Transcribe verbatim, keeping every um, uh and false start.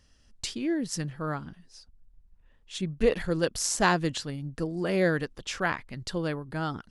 tears in her eyes. She bit her lips savagely and glared at the track until they were gone.